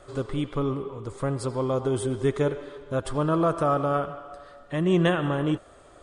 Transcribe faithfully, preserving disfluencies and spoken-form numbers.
the people, or the friends of Allah, those who dhikr, that when Allah Ta'ala, any ni'mah, any